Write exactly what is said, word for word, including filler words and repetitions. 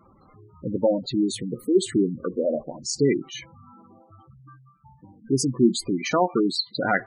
and the volunteers from the first room are brought up on stage. This includes three shoppers to act